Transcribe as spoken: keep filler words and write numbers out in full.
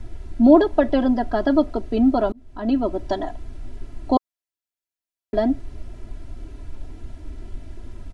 மூடப்பட்டிருந்த கதவுக்கு பின்புறம் அணிவகுத்தனர்.